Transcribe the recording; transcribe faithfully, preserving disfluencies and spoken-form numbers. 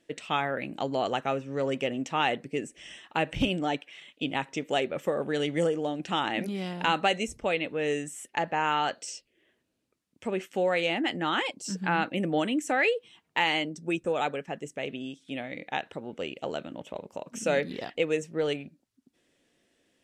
tiring a lot. Like I was really getting tired because I've been like in active labor for a really, really long time. Yeah. Uh, by this point, it was about probably four a.m. at night, mm-hmm. um, in the morning, sorry. And we thought I would have had this baby, you know, at probably eleven or twelve o'clock. So yeah. it was really